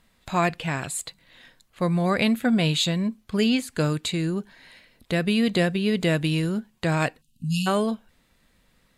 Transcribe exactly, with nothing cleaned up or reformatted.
podcast. For more information, please go to w w w dot well